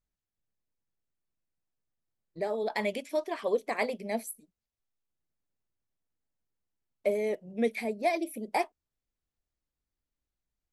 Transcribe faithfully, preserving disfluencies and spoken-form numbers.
لا والله، انا جيت فتره حاولت اعالج نفسي. آه، متهيألي في الاكل.